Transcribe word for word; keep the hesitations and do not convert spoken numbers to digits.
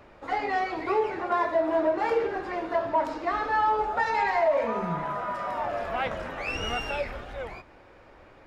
één één doelpunt gemaakt met nummer negenentwintig, Marciano Mene.